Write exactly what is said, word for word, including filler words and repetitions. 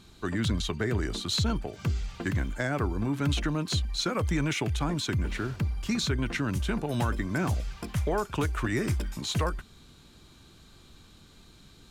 For using Sibelius is simple. You can add or remove instruments, set up the initial time signature, key signature and tempo marking now, or click Create and start